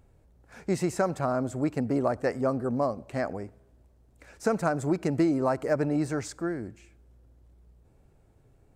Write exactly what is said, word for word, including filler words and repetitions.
You see, sometimes we can be like that younger monk, can't we? Sometimes we can be like Ebenezer Scrooge.